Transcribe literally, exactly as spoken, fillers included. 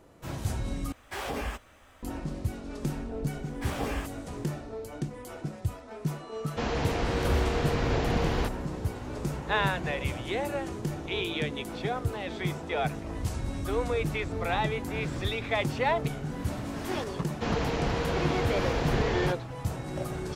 Анна Ривьера и ее никчемная шестерка. Думаете, справитесь с лихачами? Привет, Привет.